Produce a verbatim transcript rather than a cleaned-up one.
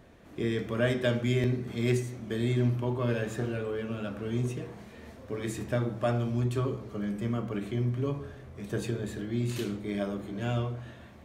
Eh, por ahí también es venir un poco a agradecerle al gobierno de la provincia, porque se está ocupando mucho con el tema, por ejemplo, estación de servicio, lo que es adoquinado.